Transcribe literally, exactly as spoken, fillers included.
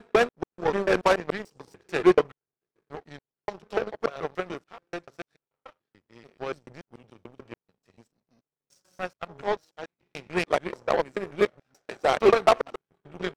when we were in my dreams, you come to tell me about your friend with it was this will do the and God's like this. That was very great. That